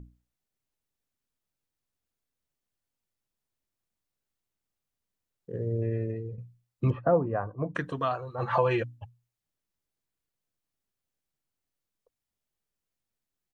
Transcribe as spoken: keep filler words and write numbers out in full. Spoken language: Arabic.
إيه، مش قوي يعني، ممكن تبقى عن الأنحوية.